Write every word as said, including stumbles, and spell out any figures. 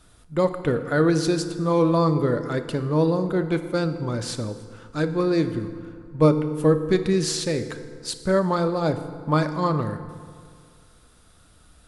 Doctor, I resist no longer. I can no longer defend myself. I believe you. But for pity's sake, spare my life, my honor.